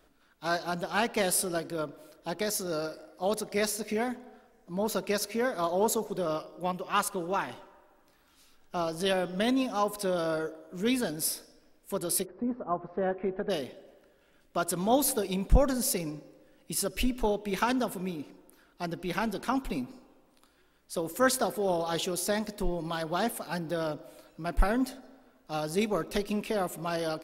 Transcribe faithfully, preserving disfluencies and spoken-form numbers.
I, and I guess like uh, I guess uh, all the guests here, most guests here are also who uh, want to ask why. Uh, there are many of the reasons for the success of C I K today, but the most important thing is the people behind of me and behind the company. So first of all, I should thank to my wife and uh, my parents. Uh, they were taking care of my uh,